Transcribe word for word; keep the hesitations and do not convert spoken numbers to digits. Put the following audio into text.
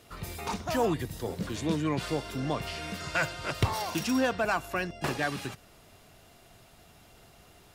Joey can talk, as long as you don't talk too much. Did you hear about our friend, the guy with the